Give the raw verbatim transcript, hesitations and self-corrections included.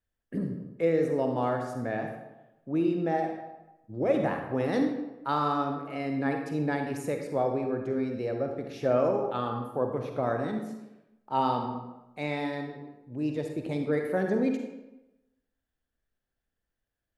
is Lamar Smith. We met way back when, um, in nineteen ninety-six, while we were doing the Olympic show um, for Busch Gardens. Um, and we just became great friends, and we